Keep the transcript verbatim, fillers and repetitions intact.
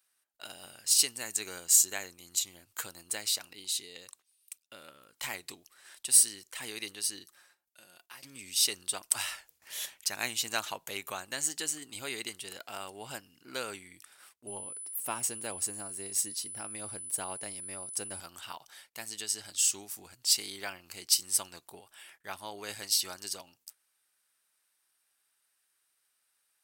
呃现在这个时代的年轻人可能在想的一些呃态度，就是他有一点就是呃安于现状。讲安于现状好悲观，但是就是你会有一点觉得呃我很乐于我发生在我身上的这些事情，它没有很糟，但也没有真的很好，但是就是很舒服很惬意，让人可以轻松的过。然后我也很喜欢这种